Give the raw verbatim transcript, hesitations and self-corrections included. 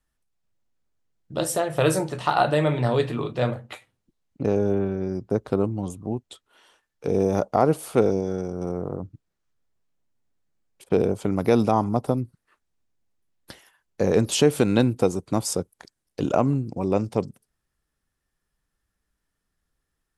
بس يعني فلازم تتحقق دايما من هوية اللي قدامك. آه، ده كلام مظبوط. آه، عارف، آه، في في المجال ده عامة، آه، انت شايف ان انت ذات نفسك الامن، ولا انت